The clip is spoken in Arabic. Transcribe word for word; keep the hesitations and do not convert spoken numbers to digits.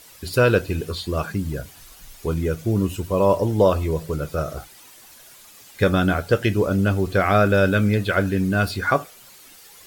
رسالة الإصلاحية، وليكونوا سفراء الله وخلفاءه. كما نعتقد أنه تعالى لم يجعل للناس حق